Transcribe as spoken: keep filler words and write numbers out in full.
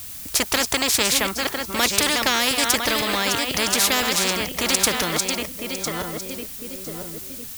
ചിത്രത്തിന് ശേഷം മറ്റൊരു കായിക ചിത്രവുമായി രജിഷ വിജയൻ തിരിച്ചെത്തുന്നു.